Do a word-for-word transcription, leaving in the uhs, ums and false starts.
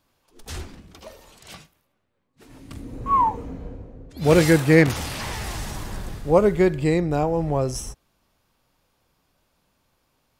What a good game. What a good game that one was.